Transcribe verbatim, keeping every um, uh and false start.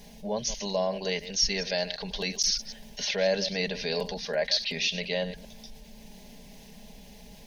Once the long latency event completes, the thread is made available for execution again.